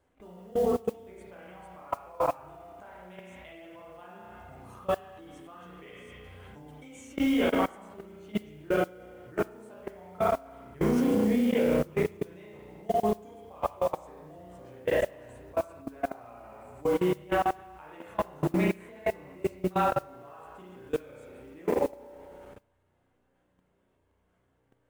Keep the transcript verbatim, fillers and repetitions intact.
ton retour d'expérience par rapport à Timex N M one, donc Run et vingt G P S. Donc ici, par exemple, c'est l'outil du blog blog pour saper point com. Et aujourd'hui, euh, je voulais vous donner mon retour par rapport à cette montre G P S. Je ne sais pas si vous la voyez bien à l'écran, je vous mettrai des images dans l'article de cette vidéo.